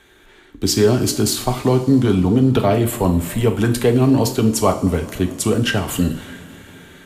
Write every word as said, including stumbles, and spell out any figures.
Bisher ist es Fachleuten gelungen, drei von vier Blindgängern aus dem Zweiten Weltkrieg zu entschärfen.